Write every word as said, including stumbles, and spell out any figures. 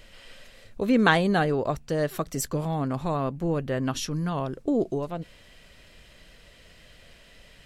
Og vi mener jo at det faktisk går an å ha både nasjonal og over